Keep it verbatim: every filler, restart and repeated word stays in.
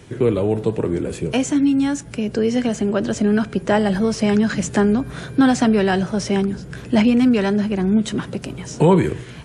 del aborto por violación. Esas niñas que tú dices que las encuentras en un hospital a los doce años gestando, no las han violado a los doce años. Las vienen violando desde que eran mucho más pequeñas. Obvio.